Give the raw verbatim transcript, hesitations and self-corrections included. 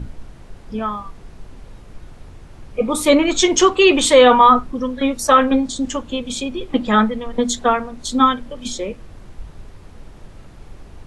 Ya. E bu senin için çok iyi bir şey ama kurumda yükselmen için çok iyi bir şey değil mi? Kendini öne çıkarman için harika bir şey.